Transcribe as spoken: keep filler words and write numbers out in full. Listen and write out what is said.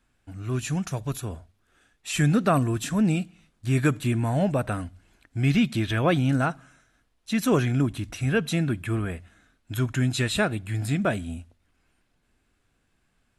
Luchung Chokpozo, Shunudang Luchuni, Yegabji Mao Batang, Miriki Rewa Yin La, Jizo Ringluki Tinrab Jindo Jurwe, Zugdun Jasha Yunzin Bai Yin.